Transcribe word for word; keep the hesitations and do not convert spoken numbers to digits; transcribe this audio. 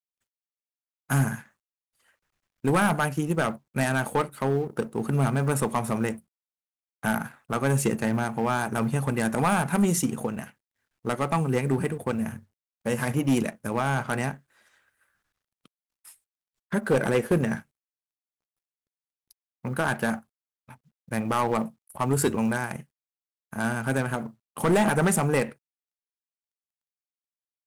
อ่าหรือว่าบางทีที่แบบในอนาคตเขาเติบโตขึ้นมาไม่ประสบความสำเร็จอ่าเราก็จะเสียใจมากเพราะว่าเรามีแค่คนเดียวแต่ว่าถ้ามีสี่คนเนี่ยเราก็ต้องเลี้ยงดูให้ทุกคนเนี่ยไปทางที่ดีแหละ แต่ว่าคราวเนี้ยถ้าเกิดอะไรขึ้นเนี่ย มันก็อาจจะแบ่งเบาแบบความรู้สึกลงได้ อ่าเข้าใจไหมครับ คนแรกอาจจะไม่สำเร็จ